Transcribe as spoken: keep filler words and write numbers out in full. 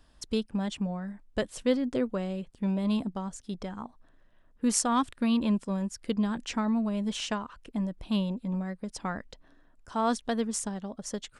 speak much more, but thridded their way through many a bosky dell, whose soft green influence could not charm away the shock and the pain in Margaret's heart, caused by the recital of such